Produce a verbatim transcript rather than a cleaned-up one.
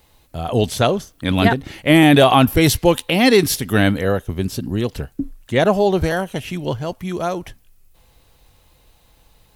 uh, Old South in London. Yep. And uh, on Facebook and Instagram, Erica Vincent Realtor. Get a hold of Erica. She will help you out.